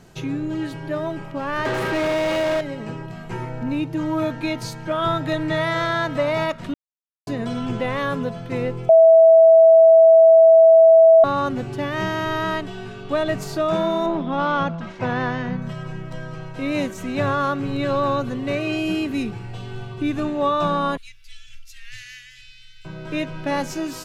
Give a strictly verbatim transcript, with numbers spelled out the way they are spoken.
Shoes don't quite fit. Need to work it stronger now. They're closing down the pit. On the tide, well, it's so hard to find. It's the Army or the Navy, either one. It passes